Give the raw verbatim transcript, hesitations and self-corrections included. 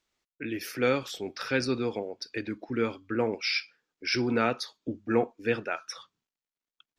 Les fleurs sont très odorantes et de couleur blanche, jaunâtre ou blanc verdâtre.